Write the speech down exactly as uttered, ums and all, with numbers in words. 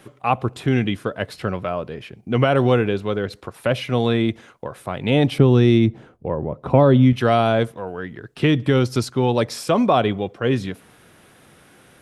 opportunity for external validation, no matter what it is, whether it's professionally or financially or what car you drive or where your kid goes to school. Like somebody will praise you